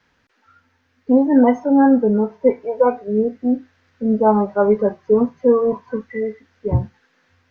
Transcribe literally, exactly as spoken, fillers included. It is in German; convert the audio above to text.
Diese Messungen benutzte Isaac Newton, um seine Gravitationstheorie zu verifizieren.